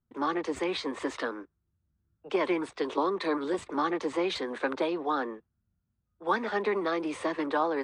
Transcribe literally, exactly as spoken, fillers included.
Monetization system. Get instant long-term list monetization from day one. one hundred ninety-seven dollars